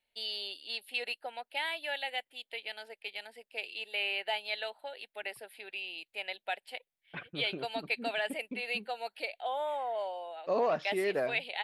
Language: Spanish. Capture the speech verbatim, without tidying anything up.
Y, y Fury como que, ay, hola gatito, yo no sé qué, yo no sé qué, y le daña el ojo y por eso Fury tiene el parche. Y ahí como que cobra sentido y como que, oh, Oh, como que así así era. fue.